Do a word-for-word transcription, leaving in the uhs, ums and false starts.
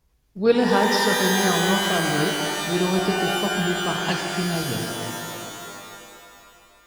Willehad serait né en Northumbrie, où il aurait été formé par Alcmæon.